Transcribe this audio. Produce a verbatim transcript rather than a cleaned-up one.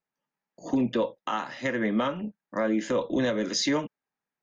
Junto a Herbie Mann realizó una versión